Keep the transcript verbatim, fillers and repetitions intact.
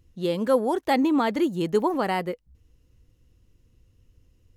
எங்க ஊர் தண்ணி மாதிரி எதுவும் வராது.